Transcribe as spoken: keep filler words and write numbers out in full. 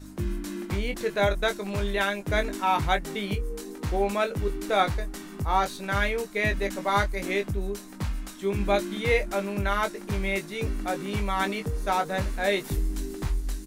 पीठ दर्दक मूल्याङ्कन आ हड्डी, कोमल ऊतक आ स्नायुकेँ देखबाक हेतु चुम्बकीय अनुनाद इमेजिंग अधिमानित साधन अछि।